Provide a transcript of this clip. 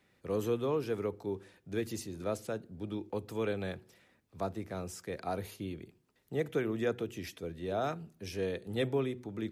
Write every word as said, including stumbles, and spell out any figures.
rozhodol, že v roku dvetisícdvadsať budú otvorené vatikánske archívy. Niektorí ľudia totiž tvrdia, že neboli publikované